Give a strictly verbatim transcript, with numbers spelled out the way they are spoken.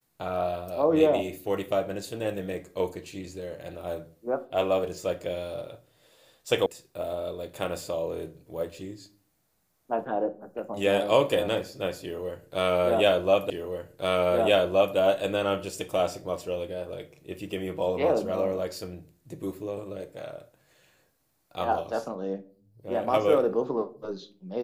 uh, Oh yeah. maybe forty-five minutes from there, and they make Oka cheese there, and I Yep. I love it. It's like a it's like a uh, like kind of solid white cheese. I've had it. I've definitely had Yeah, it. okay, Yeah. nice, nice. You're aware. Uh, Yeah. yeah, I love that. You're aware. Uh, Yeah. yeah, I love that. And then I'm just a classic mozzarella guy. Like, if you give me a ball of Yeah. mozzarella or No. like some di bufalo, like, uh, I'm Yeah. lost. Definitely. Yeah. Uh, how Mozzarella about? de Buffalo is amazing.